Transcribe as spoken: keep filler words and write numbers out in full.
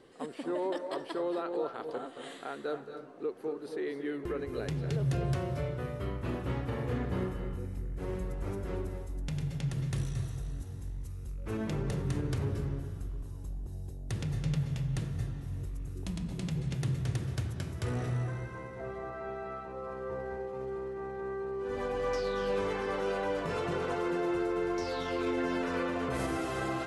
I'm sure, I'm sure that will happen, and um, look forward to seeing you running later.